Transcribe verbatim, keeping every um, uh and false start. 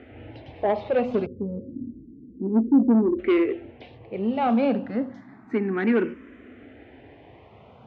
Phosphorus இருக்குது, oxygen இருக்குது, எல்லாமே இருக்குது. ஸோ இந்த மாதிரி ஒரு